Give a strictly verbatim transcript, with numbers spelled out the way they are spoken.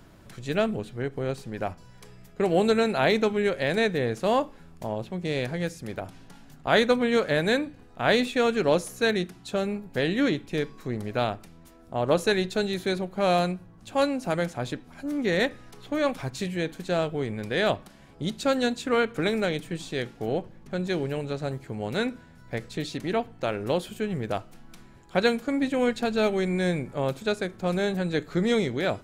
부진한 모습을 보였습니다. 그럼 오늘은 아이더블유엔에 대해서 어, 소개하겠습니다. 아이더블유엔은 아이쉐어즈 러셀 이천 밸류 이티에프입니다. 어, 러셀 이천 지수에 속한 천사백사십일 개의 소형 가치주에 투자하고 있는데요. 이천 년 칠월 블랙락이 출시했고 현재 운용자산 규모는 백칠십일억 달러 수준입니다. 가장 큰 비중을 차지하고 있는 어, 투자 섹터는 현재 금융이고요.